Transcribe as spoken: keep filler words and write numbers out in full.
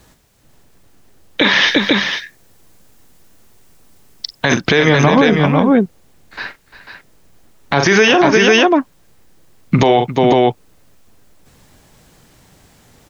El premio Nobel. El premio Nobel. Así se llama, así se llama. Bo, bo.